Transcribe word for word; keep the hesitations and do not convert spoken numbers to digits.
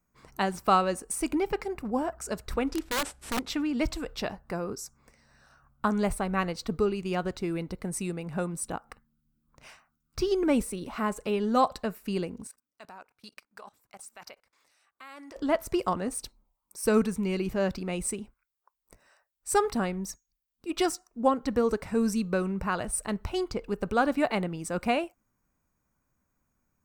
as far as significant works of twenty-first century literature goes, unless I manage to bully the other two into consuming Homestuck. Teen Macy has a lot of feelings about peak goth aesthetic, and let's be honest, so does nearly thirty Macy. Sometimes you just want to build a cozy bone palace and paint it with the blood of your enemies, okay?